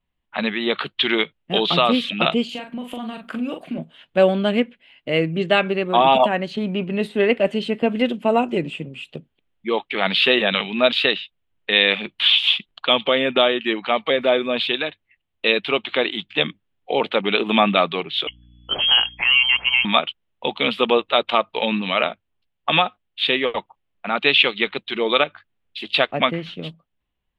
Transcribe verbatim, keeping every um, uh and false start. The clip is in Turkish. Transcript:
Hani bir yakıt türü Ya olsa ateş aslında. ateş yakma falan hakkım yok mu? Ben onlar hep e, birdenbire böyle iki Aa, tane şeyi birbirine sürerek ateş yakabilirim falan diye düşünmüştüm. yok yani şey yani bunlar şey e, kampanya dahil değil. Bu kampanya dahil olan şeyler e, tropikal iklim, orta böyle ılıman daha doğrusu var. Okyanusta balıklar tatlı on numara. Ama şey yok. Hani ateş yok yakıt türü olarak. İşte çakmak, Ateş yok.